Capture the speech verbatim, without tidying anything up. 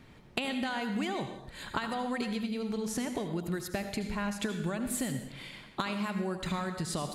And I will. I've already given you a little sample with respect to Pastor Brunson. I have worked hard to solve